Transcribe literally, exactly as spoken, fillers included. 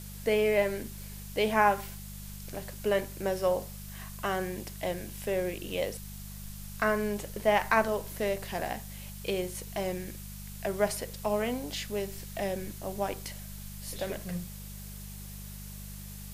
They um they have like a blunt muzzle and um furry ears, and their adult fur colour is um a russet orange with um a white stomach.